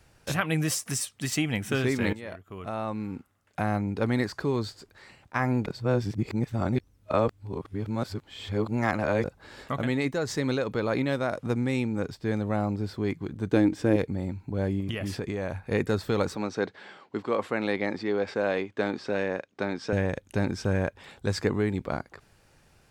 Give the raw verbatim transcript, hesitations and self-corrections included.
It's happening this this this evening, Thursday. This evening, yeah. Record. Um, and I mean, it's caused angst versus the I mean, it does seem a little bit like, you know, that the meme that's doing the rounds this week, the "Don't Say It" meme, where you, yes. you say, yeah, it does feel like someone said, "We've got a friendly against U S A. Don't say it. Don't say it. Don't say it. Let's get Rooney back."